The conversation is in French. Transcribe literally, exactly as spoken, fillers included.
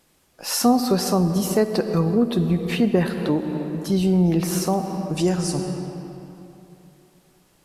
cent soixante-dix-sept route du Puy Berthaud, dix-huit mille cent Vierzon